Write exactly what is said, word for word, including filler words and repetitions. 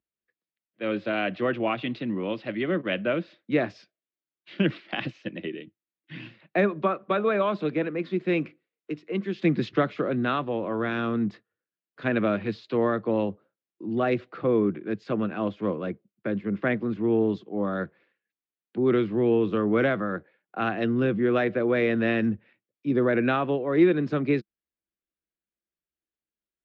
those uh, George Washington rules. Have you ever read those? Yes. They're fascinating. And but by the way, also again, it makes me think it's interesting to structure a novel around kind of a historical life code that someone else wrote, like Benjamin Franklin's rules or Buddha's rules or whatever, uh, and live your life that way, and then either write a novel or even in some cases